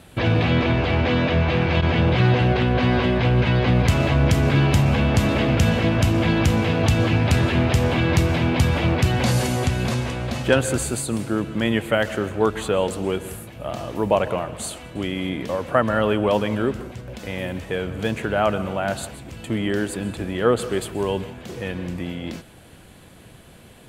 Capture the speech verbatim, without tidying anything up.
Genesis Systems Group manufactures work cells with uh, robotic arms. We are primarily a welding group and have ventured out in the last two years into the aerospace world in the